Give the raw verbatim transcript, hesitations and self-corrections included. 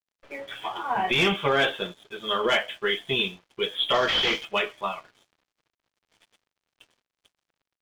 The inflorescence is an erect raceme with star-shaped white flowers.